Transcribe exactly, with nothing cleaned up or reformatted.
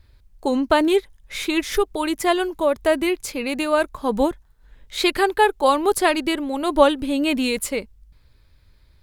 কোম্পানির শীর্ষ পরিচালনকর্তাদের ছেড়ে দেওয়ার খবর সেখানকার কর্মচারীদের মনোবল ভেঙে দিয়েছে।